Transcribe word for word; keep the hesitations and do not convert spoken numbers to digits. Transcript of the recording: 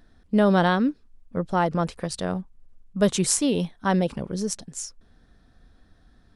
"No, madame," replied Monte Cristo, "but you see I make no resistance."